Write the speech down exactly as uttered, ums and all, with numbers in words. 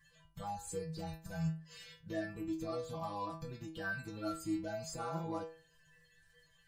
prasejahtera dan berbicara soal pendidikan generasi bangsa. What